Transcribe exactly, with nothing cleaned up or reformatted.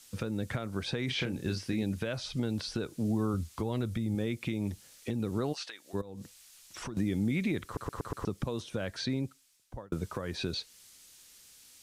in the conversation is the investments that we're going to be making in the real estate world for the immediate, the post-vaccine part of the crisis.